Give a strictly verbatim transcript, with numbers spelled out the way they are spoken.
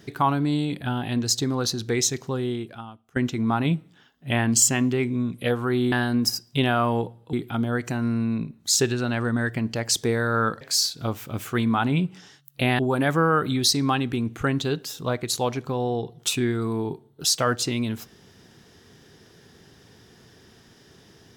economy, uh, and the stimulus is basically uh, printing money and sending every, and, you know, American citizen, every American taxpayer of, of free money. And whenever you see money being printed, like, it's logical to start seeing inflation.